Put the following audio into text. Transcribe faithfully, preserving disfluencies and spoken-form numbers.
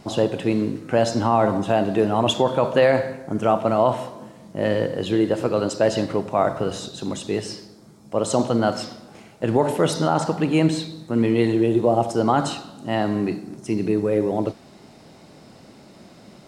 Right between pressing hard and trying to do an honest work up there and dropping off uh, is really difficult, especially in Croke Park because there's so much space. But it's something that it worked for us in the last couple of games when we really, really got after the match, and um, it seemed to be the way we wanted.